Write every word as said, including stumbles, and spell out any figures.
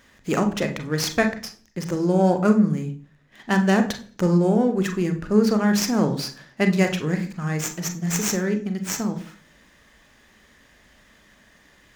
The object of respect is the law only, and that the law which we impose on ourselves and yet recognize as necessary in itself.